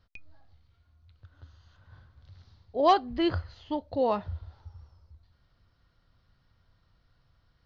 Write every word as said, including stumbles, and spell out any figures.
отдых суко